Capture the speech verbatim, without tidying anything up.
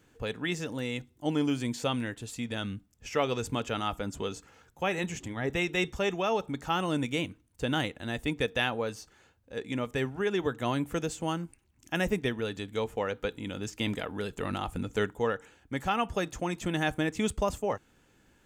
played recently, only losing Sumner, to see them struggle this much on offense was quite interesting, right? They they played well with McConnell in the game tonight, and I think that that was, uh, you know, if they really were going for this one, and I think they really did go for it, but, you know, this game got really thrown off in the third quarter. McConnell played twenty-two and a half minutes. He was plus four.